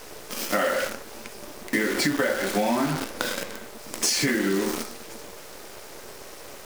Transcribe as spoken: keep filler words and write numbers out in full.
Alright. You have two practice. One, two,